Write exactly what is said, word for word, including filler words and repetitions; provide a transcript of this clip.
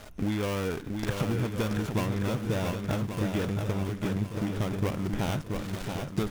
We are, we are, we have done this long enough that I'm forgetting some of the things we talked about in the past.